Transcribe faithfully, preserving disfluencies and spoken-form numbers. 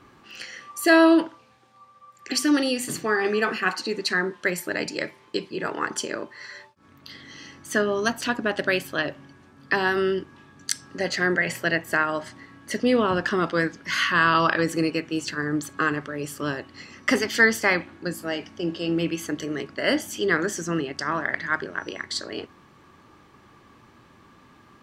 So there's so many uses for them. You don't have to do the charm bracelet idea if, if you don't want to. So let's talk about the bracelet. Um, the charm bracelet itself. It took me a while to come up with how I was going to get these charms on a bracelet. Because at first I was like thinking maybe something like this. You know, this was only a dollar at Hobby Lobby actually.